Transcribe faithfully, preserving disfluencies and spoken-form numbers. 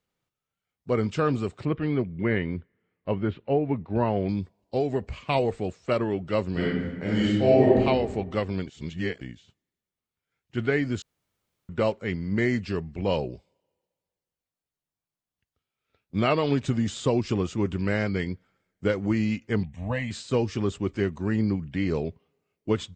But in terms of clipping the wing of this overgrown, overpowerful federal government and these overpowerful government yetis, today this dealt a major blow, not only to these socialists who are demanding that we embrace socialists with their Green New Deal, which